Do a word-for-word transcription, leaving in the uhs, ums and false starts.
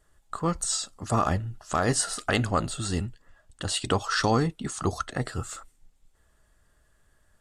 Kurz war ein weißes Einhorn zu sehen, das jedoch scheu die Flucht ergriff.